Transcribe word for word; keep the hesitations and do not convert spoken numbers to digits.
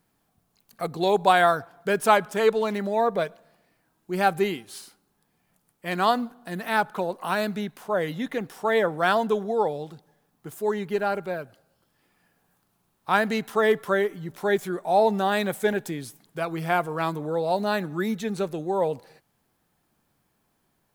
a globe by our bedside table anymore, but we have these. And on an app called I M B Pray, you can pray around the world before you get out of bed. I M B Pray, pray, you pray through all nine affinities that we have around the world, all nine regions of the world.